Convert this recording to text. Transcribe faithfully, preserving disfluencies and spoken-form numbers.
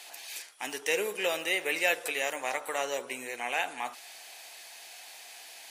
அந்த தெருவுக்குள்ள வந்து வெளியாட்கள் யாரும் வரக்கூடாது அப்படிங்கிறதுனால மக்